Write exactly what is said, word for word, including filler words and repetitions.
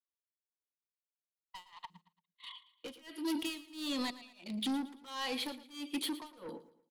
এছাড়া তুমি কি এমনি মানে জুট বা এসব দিয়ে কিছু করো?